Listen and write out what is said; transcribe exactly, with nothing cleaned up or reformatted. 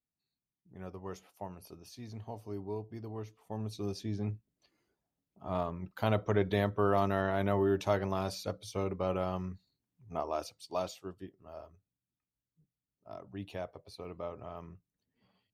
you know, the worst performance of the season. Hopefully will be the worst performance of the season. Um, kind of put a damper on our, I know we were talking last episode about, um, not last episode, last review, uh, uh, recap episode about, um,